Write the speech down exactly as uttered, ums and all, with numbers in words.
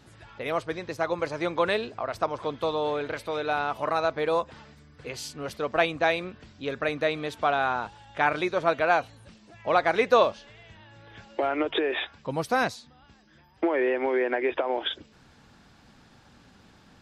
Teníamos pendiente esta conversación con él, ahora estamos con todo el resto de la jornada, pero es nuestro prime time y el prime time es para Carlitos Alcaraz. Hola, Carlitos. Buenas noches. ¿Cómo estás? Muy bien, muy bien, aquí estamos.